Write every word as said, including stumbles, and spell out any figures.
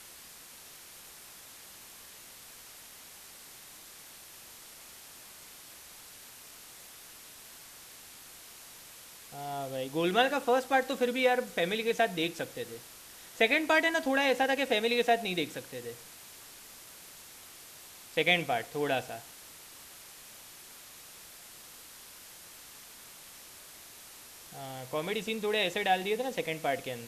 हाँ भाई, गोलमाल का फर्स्ट पार्ट तो फिर भी यार फैमिली के साथ देख सकते थे। सेकंड पार्ट है ना, थोड़ा ऐसा था कि फैमिली के साथ नहीं देख सकते थे। सेकंड पार्ट थोड़ा सा कॉमेडी सीन थोड़े ऐसे डाल दिए थे ना सेकंड पार्ट के अंदर।